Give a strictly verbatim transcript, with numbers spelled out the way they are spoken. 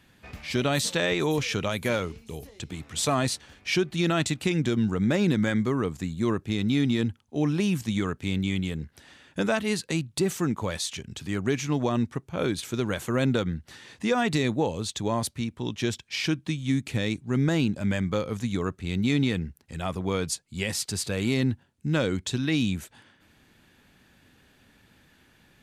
Should I stay or should I go? Or, to be precise, should the United Kingdom remain a member of the European Union or leave the European Union? And that is a different question to the original one proposed for the referendum. The idea was to ask people just should the U K remain a member of the European Union? In other words, yes to stay in, no to leave.